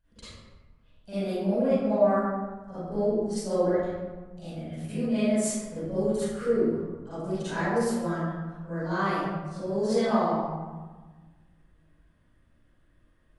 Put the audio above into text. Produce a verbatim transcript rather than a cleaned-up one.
In a moment more, a boat was lowered, and in a few minutes the boat's crew, of which I was one, were lying, clothes and all,